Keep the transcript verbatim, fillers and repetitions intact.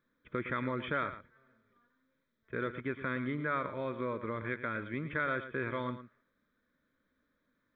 تا کمال شهر. ترافیک سنگین در آزادراه قزوین کرج تهران